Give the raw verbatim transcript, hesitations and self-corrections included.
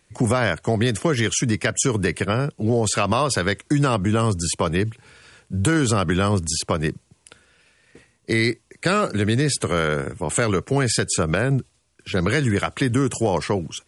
Couvert. Combien de fois j'ai reçu des captures d'écran où on se ramasse avec une ambulance disponible, deux ambulances disponibles. Et quand le ministre va faire le point cette semaine, j'aimerais lui rappeler deux, trois choses.